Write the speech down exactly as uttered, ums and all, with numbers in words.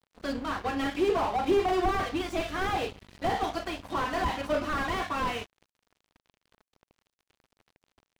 ตึงมากวันนั้นพี่บอกว่าพี่ไม่ได้ว่าแต่พี่จะเช็คให้และปกติขวัญนั่นแหละเป็นคนพาแม่ไป